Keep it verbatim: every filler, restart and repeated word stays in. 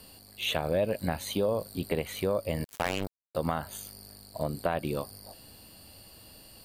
Javert nació y creció en Saint Thomas, Ontario.